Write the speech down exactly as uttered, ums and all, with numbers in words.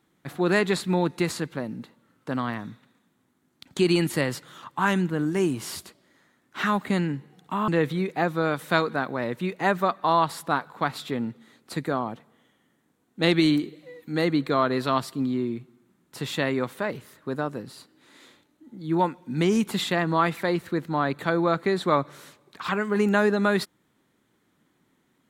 Well, they're just more disciplined than I am. Gideon says, I'm the least. How can I? Have you ever felt that way? Have you ever asked that question to God? Maybe, maybe God is asking you to share your faith with others. You want me to share my faith with my co-workers? Well, I don't really know the most.